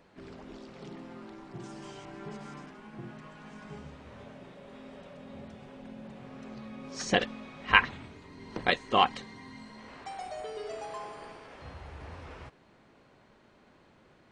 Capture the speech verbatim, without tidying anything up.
Set it. Ha! I thought.